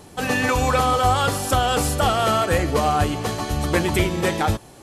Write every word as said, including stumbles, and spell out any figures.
Allora lascia stare guai, sberlitine,